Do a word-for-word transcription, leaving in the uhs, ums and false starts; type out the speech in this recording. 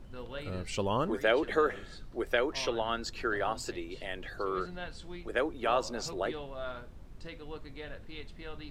Uh, Shallan? Without her, without Shallan's curiosity and her, so without Yasna's light. Take a look again at P H P L D